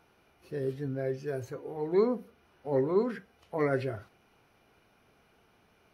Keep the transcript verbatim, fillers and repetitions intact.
Seyirci meclisi olur, olur, olacak.